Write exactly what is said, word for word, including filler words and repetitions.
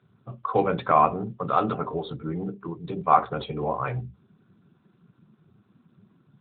Covent Garden und andere große Bühnen luden den Wagner-Tenor ein.